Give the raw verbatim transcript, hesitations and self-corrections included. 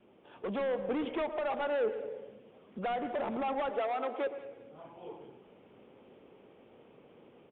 जो ब्रिज के ऊपर हमारे गाड़ी पर हमला हुआ जवानों के,